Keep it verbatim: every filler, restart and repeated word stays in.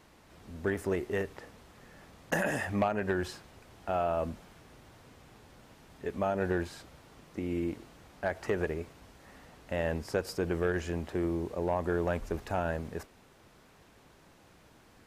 briefly, it monitors um, it monitors the activity and sets the diversion to a longer length of time if